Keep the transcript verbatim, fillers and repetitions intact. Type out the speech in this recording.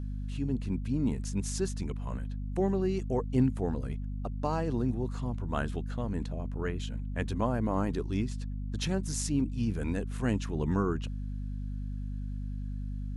human convenience insisting upon it. Formally or informally, a bilingual compromise will come into operation, and to my mind at least, the chances seem even that French will emerge